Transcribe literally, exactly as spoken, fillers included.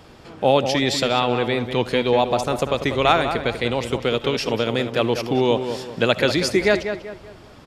Oggi sarà un evento credo abbastanza particolare, anche perché i nostri operatori sono veramente all'oscuro della casistica.